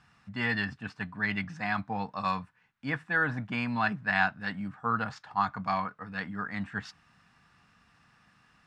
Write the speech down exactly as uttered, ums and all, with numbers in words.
did is just a great example of, if there is a game like that that you've heard us talk about or that you're interested